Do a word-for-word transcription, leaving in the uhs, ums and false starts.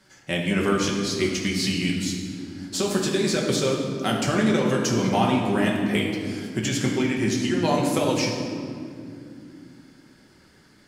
and universities, H B C Us. So for today's episode, I'm turning it over to Amani Grant Pate, who just completed his year-long fellowship